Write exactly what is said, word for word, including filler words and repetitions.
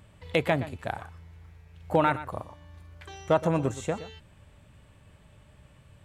एकांकिका कोणार्क प्रथम दृश्य